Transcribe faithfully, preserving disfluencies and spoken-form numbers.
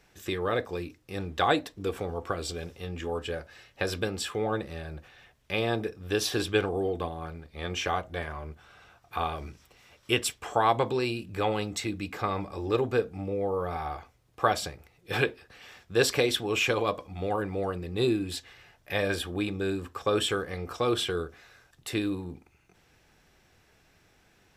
theoretically indict the former president in Georgia has been sworn in, and this has been ruled on and shot down. Um, it's probably going to become a little bit more uh, pressing. This case will show up more and more in the news as we move closer and closer to